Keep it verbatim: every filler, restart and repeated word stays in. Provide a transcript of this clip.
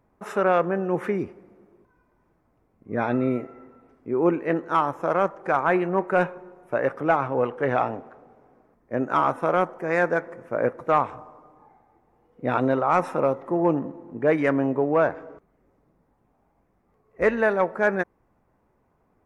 أثر منه فيه، يعني يقول إن أعثرتك عينك فاقلعها والقها عنك، إن أعثرتك يدك فاقطعها. يعني العثرة تكون جاية من جواه، إلا لو كان